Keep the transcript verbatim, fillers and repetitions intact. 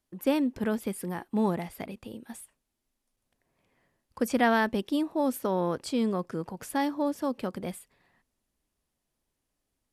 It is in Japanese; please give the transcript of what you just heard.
全プロセスが網羅されています。こちらは北京放送中国国際放送局です。